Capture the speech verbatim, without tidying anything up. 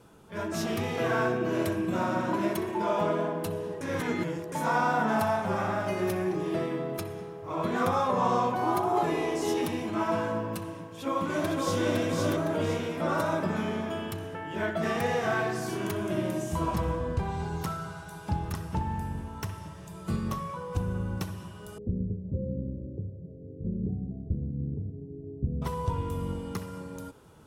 변치 않는다는 걸 그를 사랑하는 일 어려워 보이지만 조금씩 우리 맘을 이렇게 알 수 있어.